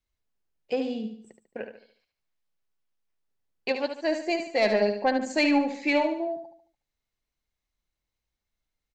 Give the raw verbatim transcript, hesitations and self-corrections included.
Ei, eu vou-te ser sincera, quando saiu o filme,